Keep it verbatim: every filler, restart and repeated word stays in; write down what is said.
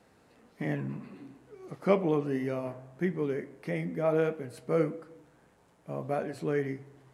And a couple of the uh, people that came, got up and spoke uh, about this lady